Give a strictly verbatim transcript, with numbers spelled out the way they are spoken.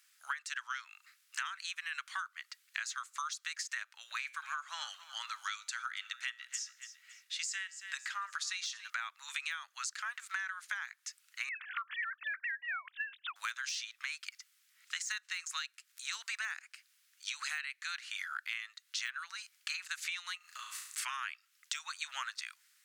rented a room, not even an apartment, as her first big step away from her home on the road to her independence. She said the conversation about moving out was kind of matter of fact, and whether she'd make it. They said things like, "You'll be back. You had it good here," and generally gave the feeling of, "Fine, do what you want to do."